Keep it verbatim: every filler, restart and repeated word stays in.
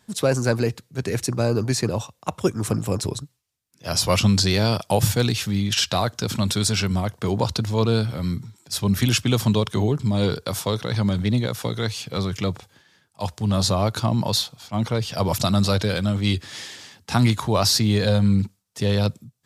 Zweitens sein, vielleicht wird der F C Bayern ein bisschen auch abrücken von den Franzosen. Ja, es war schon sehr auffällig, wie stark der französische Markt beobachtet wurde. Es wurden viele Spieler von dort geholt, mal erfolgreicher, mal weniger erfolgreich. Also ich glaube, auch Bounazar kam aus Frankreich. Aber auf der anderen Seite erinnere wie Tanguy Kouassi, ähm, der ja